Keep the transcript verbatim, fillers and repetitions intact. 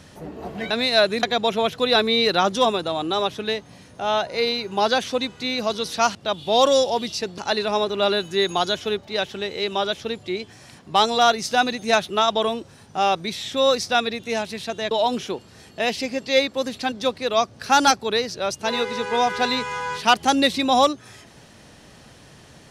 আমি ঢাকায় বসবাস করি। আমি রাজু আহমেদ আমার নাম। আসলে এই মাজার শরীফটি হযরত শাহটা বড় অবিচ্ছেদ্য আলী রহমাতুল্লাহের যে মাজার শরীফটি, আসলে এই মাজার শরীফটি বাংলার ইসলামের ইতিহাস না, বরং বিশ্ব ইসলামের ইতিহাসের সাথে একটা অংশ। সেক্ষেত্রে এই প্রতিষ্ঠানকে রক্ষা না করে স্থানীয় কিছু প্রভাবশালী স্বার্থান্বেষী মহল